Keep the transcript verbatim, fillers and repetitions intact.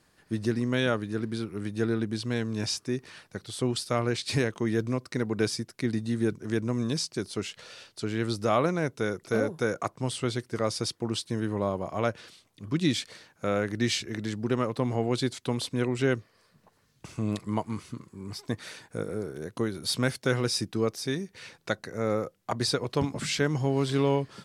vydělíme je a vydělili, by, vydělili bychom je městy, tak to jsou stále ještě jako jednotky nebo desítky lidí v, jed, v jednom městě, což, což je vzdálené té, té, oh. té atmosféře, která se spolu s tím vyvolává. Ale budíš, když, když budeme o tom hovořit v tom směru, že vlastně jako jsme v téhle situaci, tak aby se o tom všem hovořilo